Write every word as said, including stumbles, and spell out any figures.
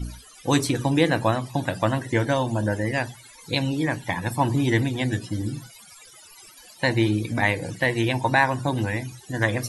Ôi chị không biết là có không phải có năng khiếu đâu, mà đợt đấy là em nghĩ là cả cái phòng thi đấy mình em được chín. Tại vì bài tại vì em có ba con không rồi ấy, nên là em